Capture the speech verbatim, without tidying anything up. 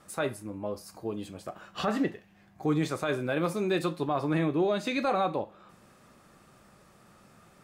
サイズのマウス購入しました。初めて購入したサイズになりますんで、ちょっとまあその辺を動画にしていけたらなと